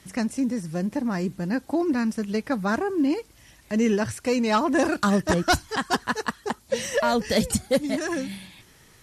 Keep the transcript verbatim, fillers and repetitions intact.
Jy kan sien dis winter, maar hier binne kom dan is dit lekker warm, né? En die lig skyn helder. Altyd. Altyd. Yes.